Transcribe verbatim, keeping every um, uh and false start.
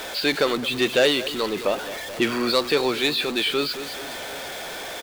comme du détail qui n'en est pas, et vous vous interrogez sur des choses